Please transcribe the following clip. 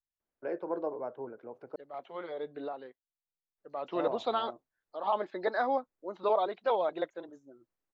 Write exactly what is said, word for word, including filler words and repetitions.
لقيته برضه ابقى ابعتهولك لو افتكرت. ابعتهولي يا ريت بالله عليك، ابعتهولي. اه بص انا اه اروح اعمل فنجان قهوه وانت دور عليه كده، وهاجي لك تاني باذن الله.